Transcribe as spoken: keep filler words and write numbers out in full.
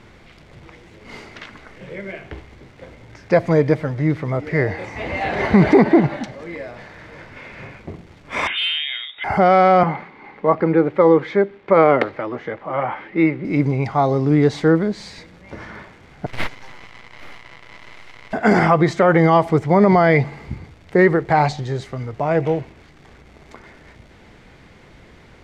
Amen. It's definitely a different view from up here. Oh, yeah. Uh, welcome to the fellowship, uh, or fellowship, uh, evening hallelujah service. I'll be starting off with one of my favorite passages from the Bible.